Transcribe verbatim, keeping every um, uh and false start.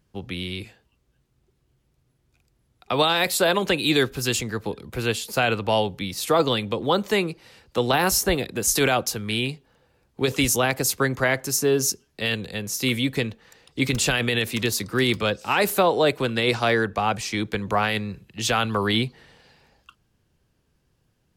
will be. Well, actually, I don't think either position group, will, position side of the ball will be struggling. But one thing, the last thing that stood out to me with these lack of spring practices, and and Steve, you can you can chime in if you disagree, but I felt like when they hired Bob Shoop and Brian Jean-Marie,